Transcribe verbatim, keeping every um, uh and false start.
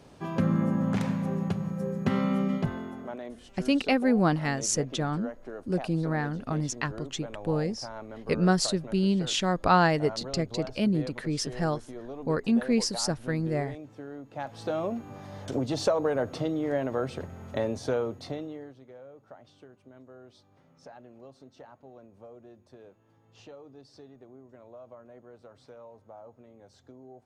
I think everyone has, said John, looking around on his apple-cheeked boys. It must have been a sharp eye that detected any decrease of health or increase of suffering there. Capstone. We just celebrated our ten-year anniversary, and so ten years ago, Christchurch members sat in Wilson Chapel and voted to show this city that we were going to love our neighbor as ourselves by opening a school